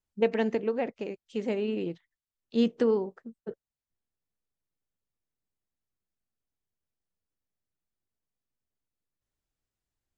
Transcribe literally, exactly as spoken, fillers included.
de pronto el lugar que quise vivir. ¿Y tú?